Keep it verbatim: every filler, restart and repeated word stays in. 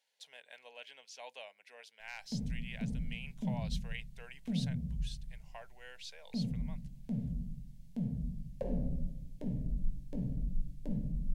Ultimate and The Legend of Zelda Majora's Mask three D as the main cause for a thirty percent boost in hardware sales for the month.